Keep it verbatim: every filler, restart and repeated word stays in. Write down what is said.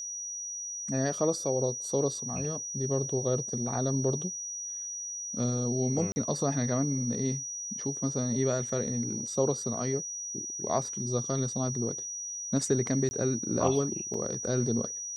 يعني خلاص ثورات الثورة الصناعية دي برضو غيرت العالم برضو. آه مم. وممكن أصلا إحنا كمان إيه نشوف مثلا إيه بقى الفرق بين الثورة الصناعية وعصر الذكاء الاصطناعي دلوقتي، نفس اللي كان بيتقال صح. الأول واتقال دلوقتي.